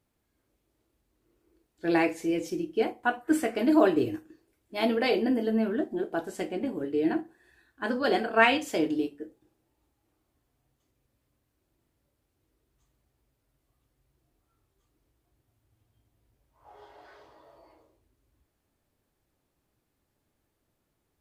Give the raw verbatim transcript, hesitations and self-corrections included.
Relax ചെയ്യുക, ചിരിക്കുക. പത്ത് സെക്കൻഡ് ഹോൾഡ് ചെയ്യണം. ഞാനിവിടെ എണ്ണുന്നില്ലെന്നേ ഉള്ളൂ, നിങ്ങൾ പത്ത് സെക്കൻഡ് ഹോൾഡ് ചെയ്യണം. അതുപോലെ തന്നെ റൈറ്റ് സൈഡിലേക്ക്